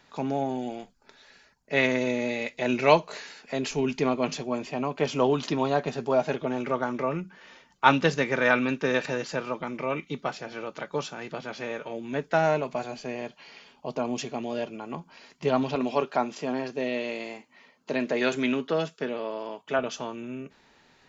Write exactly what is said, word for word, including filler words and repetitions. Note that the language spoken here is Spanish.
como eh, el rock en su última consecuencia, ¿no? Que es lo último ya que se puede hacer con el rock and roll antes de que realmente deje de ser rock and roll y pase a ser otra cosa, y pase a ser o un metal o pase a ser otra música moderna, ¿no? Digamos, a lo mejor canciones de treinta y dos minutos, pero claro, son